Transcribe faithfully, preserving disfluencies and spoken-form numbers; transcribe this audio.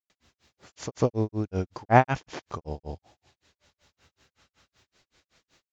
photographical